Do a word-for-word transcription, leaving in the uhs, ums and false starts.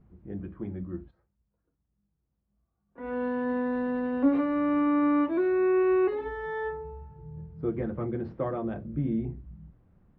in between the groups. So again, if I'm going to start on that B,